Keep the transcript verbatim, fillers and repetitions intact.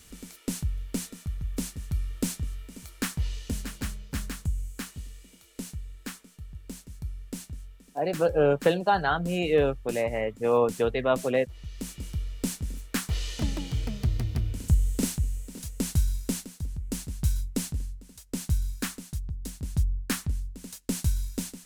अरे ब अ, फ़िल्म का नाम ही अ, फुले है, जो ज्योतिबा फुले